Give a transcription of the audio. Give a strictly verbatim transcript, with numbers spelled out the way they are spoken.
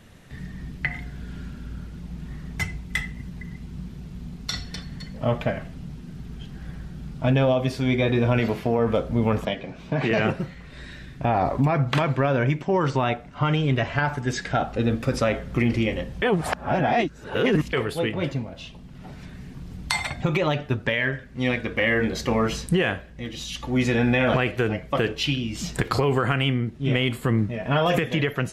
Okay. I know obviously we gotta do the honey before, but we weren't thinking. Yeah. uh, my my brother, he pours like honey into half of this cup and then puts like green tea in it. It was, I, I, it's over sweet. Way, way too much. He'll get like the bear, you know, like the bear in the stores. Yeah. He'll just squeeze it in there like, like the like the cheese. The clover honey yeah. made from yeah. and I like fifty different